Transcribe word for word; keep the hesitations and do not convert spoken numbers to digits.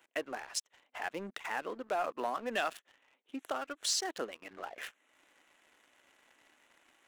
At last, having paddled about long enough, he thought of settling in life.